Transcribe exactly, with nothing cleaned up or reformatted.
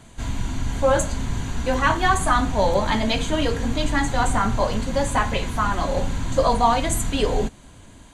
First, you have your sample and make sure you quickly transfer your sample into the separate funnel to avoid a spill.